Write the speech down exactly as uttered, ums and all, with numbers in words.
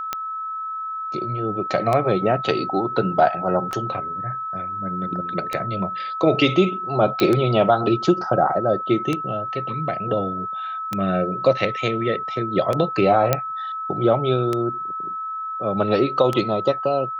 Kiểu như vừa cả nói về giá trị của tình bạn và lòng trung thành vậy đó. À, mình mình mình mình cảm nhận mà có một chi tiết mà kiểu như nhà văn đi trước thời đại là chi tiết ờ, cái tấm bản đồ mà có thể theo dõi- theo dõi bất kỳ ai á, cũng giống như ờ, mình nghĩ câu chuyện này chắc có